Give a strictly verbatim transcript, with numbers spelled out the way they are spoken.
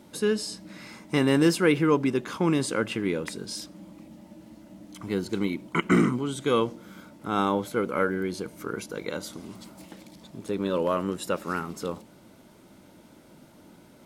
And then this right here will be the conus arteriosus. Okay, it's going to be, we'll just go, uh, we'll start with arteries at first, I guess. It's going to take me a little while to move stuff around, so.